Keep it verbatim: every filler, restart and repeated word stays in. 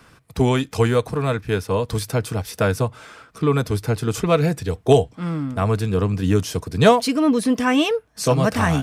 도, 더위와 코로나를 피해서 도시 탈출합시다 해서 클론의 도시 탈출로 출발을 해드렸고 음. 나머지는 여러분들이 이어주셨거든요. 지금은 무슨 타임? 서머 타임.